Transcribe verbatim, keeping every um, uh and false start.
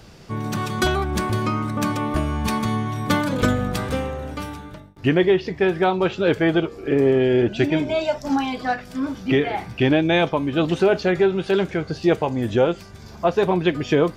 Yine geçtik tezgahın başına. Epeydir e, çekim... Yine ne yapamayacaksınız bize? Ge gene ne yapamayacağız? Bu sefer Çerkez Müsellim köftesi yapamayacağız. Aslında yapamayacak bir şey yok.